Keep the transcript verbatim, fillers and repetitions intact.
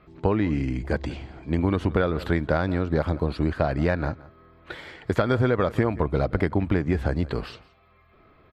Paul y Katy. Ninguno supera los treinta años, viajan con su hija Ariana. Están de celebración porque la peque cumple diez añitos.